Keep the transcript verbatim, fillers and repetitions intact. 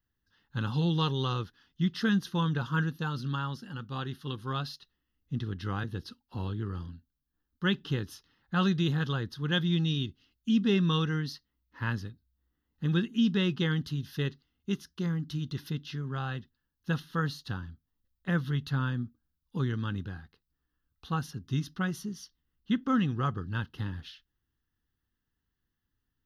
and a whole lot of love, you transformed one hundred thousand miles and a body full of rust into a drive that's all your own. Brake kits, L E D headlights, whatever you need, eBay Motors has it. And with eBay Guaranteed Fit, it's guaranteed to fit your ride the first time, every time, or your money back. Plus, at these prices, you're burning rubber, not cash.